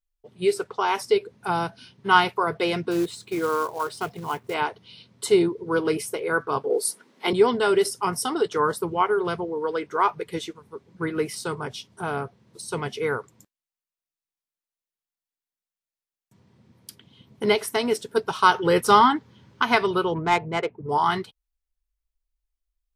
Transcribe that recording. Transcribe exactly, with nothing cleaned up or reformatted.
Use a plastic uh, knife or a bamboo skewer or something like that to release the air bubbles. And you'll notice on some of the jars the water level will really drop because you release so much, uh, so much air. The next thing is to put the hot lids on. I have a little magnetic wand